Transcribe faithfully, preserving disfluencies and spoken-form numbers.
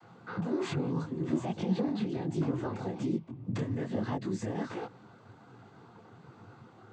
Bonjour, nous vous accueillons du lundi au vendredi, de neuf heures à douze heures.